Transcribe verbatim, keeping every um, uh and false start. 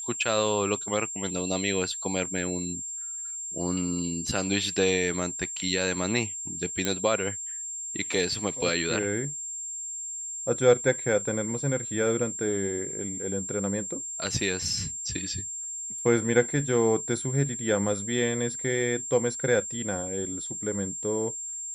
escuchado, lo que me recomendó un amigo es comerme un, un sándwich de mantequilla de maní, de peanut butter, y que eso me puede ayudar. Ok. Ayudarte a que a tener más energía durante el, el entrenamiento. Así es, sí, sí. Pues mira que yo te sugeriría más bien es que tomes creatina, el suplemento